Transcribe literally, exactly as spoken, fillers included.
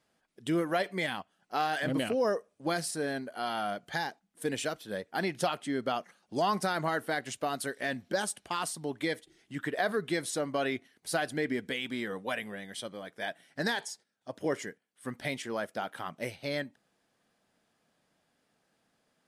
Do it right, meow. Uh, and right, before meow. Wes and uh, Pat finish up today, I need to talk to you about longtime Hard Factor sponsor and best possible gift you could ever give somebody besides maybe a baby or a wedding ring or something like that. And that's a portrait from paint your life dot com, a hand